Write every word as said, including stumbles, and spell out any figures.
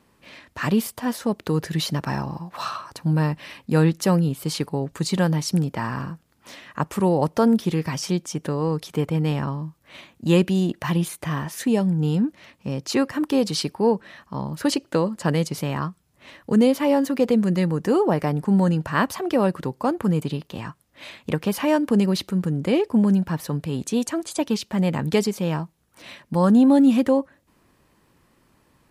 바리스타 수업도 들으시나 봐요. 와, 정말 열정이 있으시고 부지런하십니다. 앞으로 어떤 길을 가실지도 기대되네요. 예비 바리스타 수영님, 예, 쭉 함께해 주시고 어, 소식도 전해주세요. 오늘 사연 소개된 분들 모두 월간 굿모닝 팝 삼 개월 구독권 보내드릴게요. 이렇게 사연 보내고 싶은 분들 굿모닝 팝 홈페이지 청취자 게시판에 남겨주세요. 뭐니 뭐니 해도